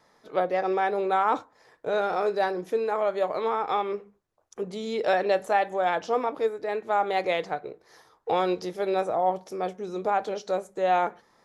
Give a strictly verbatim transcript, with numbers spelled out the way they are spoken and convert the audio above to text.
weil deren Meinung nach, äh, deren Empfinden nach oder wie auch immer, ähm, die äh, in der Zeit, wo er halt schon mal Präsident war, mehr Geld hatten. Und die finden das auch zum Beispiel sympathisch, dass der